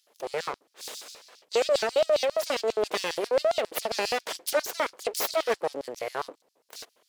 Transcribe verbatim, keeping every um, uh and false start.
이런 연예인의 행사입니다. 연예인 제가 바빠서 깁스를 하고 있는데요.